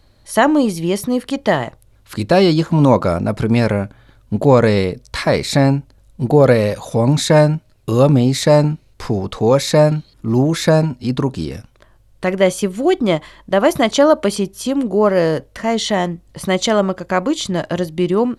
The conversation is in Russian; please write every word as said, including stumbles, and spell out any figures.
Самые известные в Китае. В Китае их много, например, горы Тайшан, горы Хуангшан, Эмэйшан, Путошан, Лушан и другие. Тогда сегодня давай сначала посетим горы Тайшан. Сначала мы, как обычно, разберем